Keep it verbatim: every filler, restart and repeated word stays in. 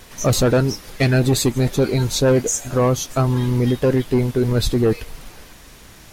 A sudden energy signature inside draws a military team to investigate.